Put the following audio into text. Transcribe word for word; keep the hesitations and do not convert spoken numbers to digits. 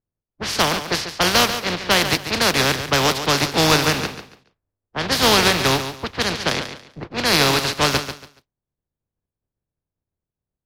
The sound is allowed inside the inner ear by what's called the oval window. And this oval window puts it inside the inner ear, which is called the